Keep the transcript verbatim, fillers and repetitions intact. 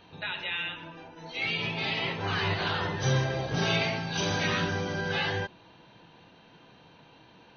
大家新年快乐！